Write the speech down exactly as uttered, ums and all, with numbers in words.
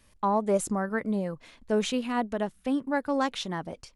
All this Margaret knew, though she had but a faint recollection of it.